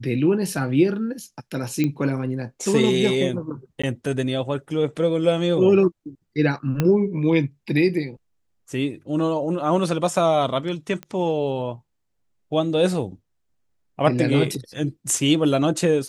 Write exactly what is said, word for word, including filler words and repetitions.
de lunes a viernes hasta las cinco de la mañana. Todos los días Sí, jugando Play. entretenido jugar Club Pro con los amigos. Todos los días. Era muy, muy entretenido. Sí, uno, uno- a uno se le pasa rápido el tiempo jugando eso. En Aparte la que, noche. en- sí, por la noche